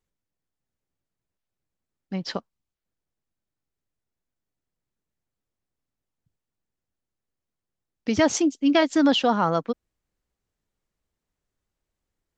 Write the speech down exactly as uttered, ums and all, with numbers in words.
没错。比较幸，应该这么说好了，不